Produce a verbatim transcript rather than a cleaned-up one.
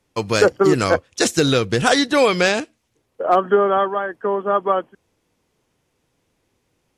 but, you know, just a little bit. How you doing, man? I'm doing all right, Coach. How about you?